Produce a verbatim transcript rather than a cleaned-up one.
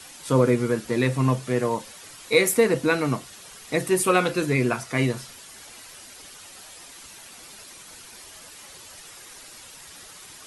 sobrevive el teléfono, pero este de plano no. Este solamente es de las caídas.